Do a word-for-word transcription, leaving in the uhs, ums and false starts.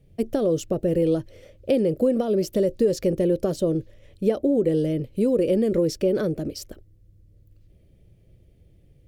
talouspaperilla ennen kuin valmistelet työskentelytason ja uudelleen juuri ennen ruiskeen antamista.